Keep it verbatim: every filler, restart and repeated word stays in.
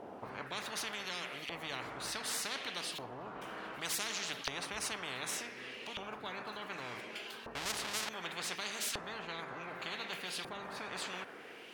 Basta você enviar o seu C E P da sua rua, mensagem de texto, S M S, para o número quarenta noventa e nove. Nesse mesmo momento você vai receber já um ok da Defesa Civil falando que esse número